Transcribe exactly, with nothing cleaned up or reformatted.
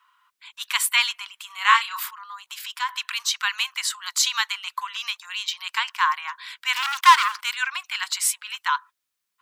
I castelli dell'itinerario furono edificati principalmente sulla cima delle colline di origine calcarea per limitare ulteriormente l'accessibilità.